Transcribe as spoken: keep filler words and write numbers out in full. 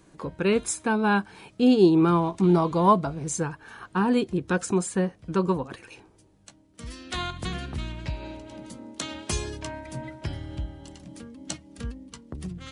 predstava i imao mnogo obaveza, ali ipak smo se dogovorili.